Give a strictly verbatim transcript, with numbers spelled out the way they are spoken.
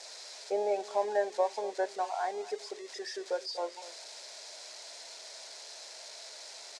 In den kommenden Wochen wird noch einige politische Überzeugungen